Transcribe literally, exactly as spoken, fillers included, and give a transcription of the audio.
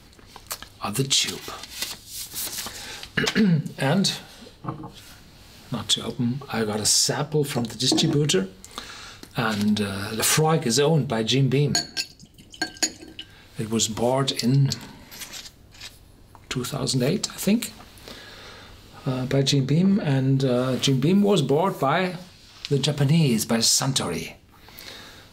of the tube. And not to open, I got a sample from the distributor, and uh, Laphroaig is owned by Jim Beam. It was bought in two thousand eight, I think, uh, by Jim Beam, and uh, Jim Beam was bought by the Japanese, by Suntory.